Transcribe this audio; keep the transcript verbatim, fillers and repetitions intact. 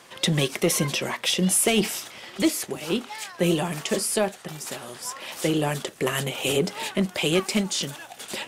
to make this interaction safe. This way, they learn to assert themselves. They learn to plan ahead and pay attention.